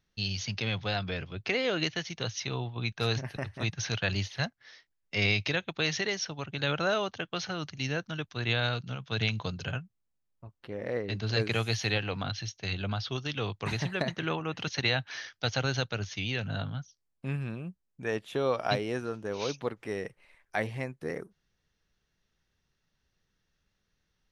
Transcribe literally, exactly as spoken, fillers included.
y sin que me puedan ver. Pues creo que esta situación un poquito, este, un poquito surrealista, eh, creo que puede ser eso, porque la verdad otra cosa de utilidad no le podría, no lo podría encontrar. Ok, Entonces creo que pues sería lo más, este, lo más útil, o- porque simplemente luego lo otro sería pasar desapercibido nada más. ujú. De hecho, Y- ahí es donde voy porque hay gente